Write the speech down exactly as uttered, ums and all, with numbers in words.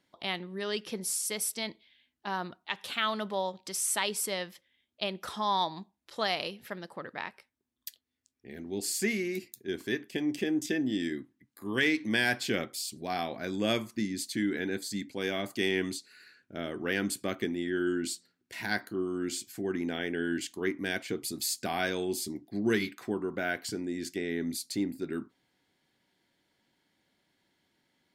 and really consistent, um, accountable, decisive, and calm play from the quarterback. And we'll see if it can continue. Great matchups. Wow. I love these two N F C playoff games. Uh, Rams, Buccaneers, Packers, forty-niners. Great matchups of styles. Some great quarterbacks in these games. Teams that are